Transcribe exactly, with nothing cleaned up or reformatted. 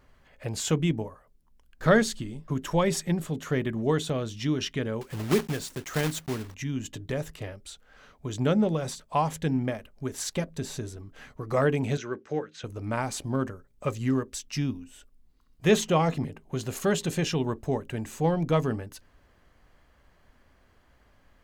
and Sobibor. Karski, who twice infiltrated Warsaw's Jewish ghetto and witnessed the transport of Jews to death camps, was nonetheless often met with skepticism regarding his reports of the mass murder of Europe's Jews. This document was the first official report to inform governments